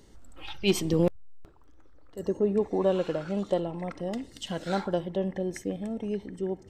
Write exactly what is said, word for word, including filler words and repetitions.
Piece दूँगी। तो देखो यो कूड़ा लकड़ा है, इन तलामत है, छाटना पड़ा है, डंठल से हैं। और ये जो